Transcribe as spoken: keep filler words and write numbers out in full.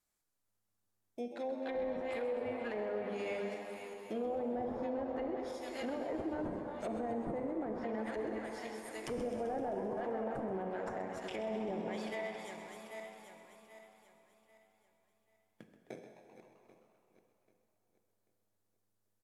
¿Y cómo crees? Qué horrible, oye. No, imagínate. No, es más, o sea, en serio, imagínate que se fuera la luz por una semana. O sea, ¿qué haríamos?